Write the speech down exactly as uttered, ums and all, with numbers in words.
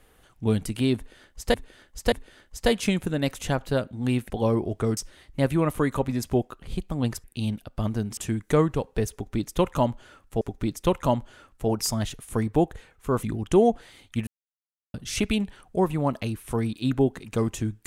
going to give. Stay, stay, stay tuned for the next chapter. Leave below or go. Now, if you want a free copy of this book, hit the links in abundance to go.bestbookbits.com for bookbits.com forward slash free book for your door. You shipping, or if you want a free ebook, go to